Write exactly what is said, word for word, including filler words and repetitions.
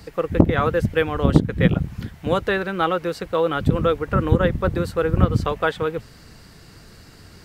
ಕೊರಕಕ್ಕೆ ಯಾವುದೇ ಸ್ಪ್ರೇ ಮಾಡೋ ಅವಶ್ಯಕತೆ ಇಲ್ಲ. ಮೂವತ್ತೈದರಿಂದ ನಲವತ್ತು ದಿವಸಕ್ಕೆ ಅವನ್ನ ಹಚ್ಕೊಂಡು ಹೋಗಿಬಿಟ್ರೆ ನೂರ ಇಪ್ಪತ್ತು ದಿವಸವರೆಗೂ ಅದು ಸಾವಕಾಶವಾಗಿ